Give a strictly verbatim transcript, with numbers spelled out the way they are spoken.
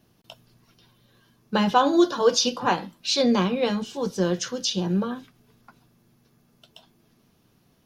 买房屋头期款是男人负责出钱吗？